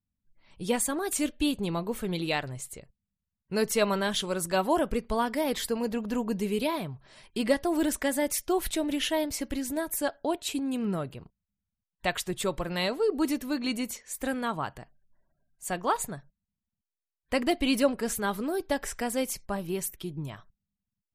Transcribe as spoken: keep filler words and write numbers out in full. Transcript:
Я сама терпеть не могу фамильярности. Но тема нашего разговора предполагает, что мы друг другу доверяем и готовы рассказать то, в чем решаемся признаться очень немногим. Так что чопорное «вы» будет выглядеть странновато. Согласна? Тогда перейдем к основной, так сказать, повестке дня.